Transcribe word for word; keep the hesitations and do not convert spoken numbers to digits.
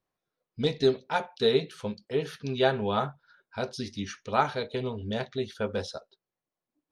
Mit dem Update vom elften Januar hat sich die Spracherkennung merklich verbessert.